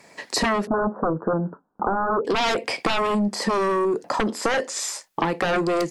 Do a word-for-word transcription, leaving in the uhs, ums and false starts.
two of my children. I like going to concerts. I go with